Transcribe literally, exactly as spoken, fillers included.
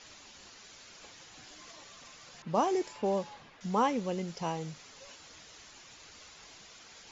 Ballad for My Valentine